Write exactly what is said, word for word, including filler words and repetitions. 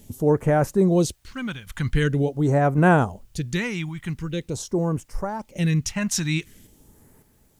Forecasting was primitive compared to what we have now. Today, we can predict a storm's track and intensity